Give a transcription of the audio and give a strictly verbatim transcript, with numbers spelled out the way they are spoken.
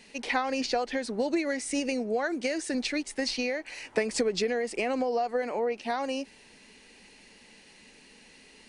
County shelters will be receiving warm gifts and treats this year thanks to a generous animal lover in Horry County.